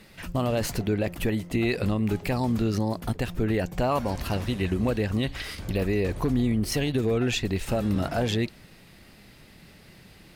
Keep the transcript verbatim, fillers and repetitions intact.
Dans le reste de l'actualité, un homme de quarante-deux ans interpellé à Tarbes entre avril et le mois dernier. Il avait commis une série de vols chez des femmes âgées.